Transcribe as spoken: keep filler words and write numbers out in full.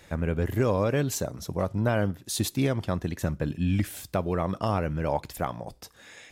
över rörelsen. Så vårt nervsystem kan till exempel lyfta våran arm rakt framåt.